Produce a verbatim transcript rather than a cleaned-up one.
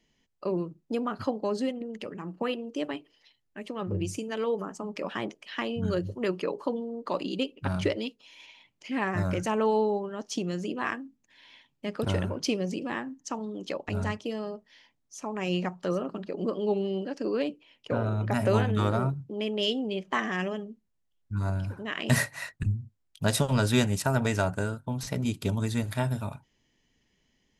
Ừ, nhưng mà không có duyên kiểu làm quen tiếp ấy. Nói chung là Ừ. bởi vì xin Zalo mà, xong kiểu hai hai Ừ. người cũng đều kiểu không có ý định bắt À. chuyện ấy. Thế là cái À. Zalo nó chìm vào dĩ vãng. Thế câu chuyện nó cũng À. chìm vào dĩ vãng. Xong kiểu anh trai À. kia sau này gặp tớ là còn kiểu ngượng ngùng các thứ ấy. Kiểu À, gặp ngại tớ là ngùng rồi đó. nên né nhìn đến tà luôn. Kiểu À. ngại ấy. Nói chung là duyên thì chắc là bây giờ tớ cũng sẽ đi kiếm một cái duyên khác thôi cậu ạ.